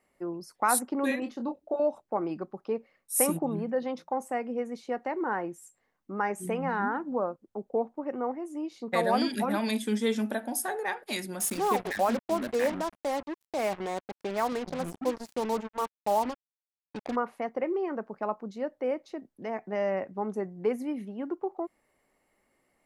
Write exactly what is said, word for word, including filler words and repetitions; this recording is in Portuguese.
Deus, quase que no Sim. limite do corpo, amiga, porque sem Sim. comida a gente consegue resistir até mais, mas sem a Uhum. água, o corpo re- não resiste. Então, Era olha, um, o- olha, o- realmente um jejum para consagrar mesmo, assim, não, quebrar olha o toda a poder carne. da fé de Esther, né? Porque realmente ela se Uhum. posicionou de uma forma e com uma fé tremenda, porque ela podia ter, te- né, né, vamos dizer, desvivido por conta.